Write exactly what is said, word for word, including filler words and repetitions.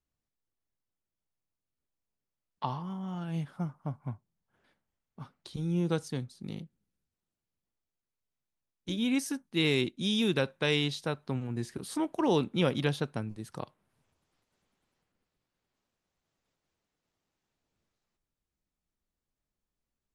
ああ、え、はんはんはん。あ、金融が強いんですね。イギリスって イーユー 脱退したと思うんですけど、その頃にはいらっしゃったんですか？